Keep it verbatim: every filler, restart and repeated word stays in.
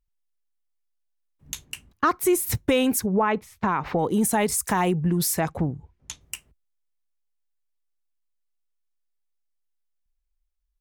Artist paints white star for inside sky blue circle.